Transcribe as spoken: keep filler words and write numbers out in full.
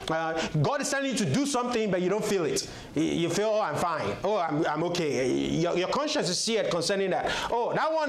Uh, God is telling you to do something, but you don't feel it. You feel, oh, I'm fine. Oh, I'm, I'm okay. Your, your conscience is seared concerning that. Oh, that one